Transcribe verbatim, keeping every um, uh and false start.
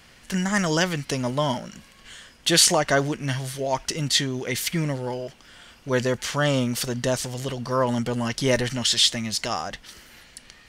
the nine eleven thing alone. Just like I wouldn't have walked into a funeral where they're praying for the death of a little girl and been like, yeah, there's no such thing as God.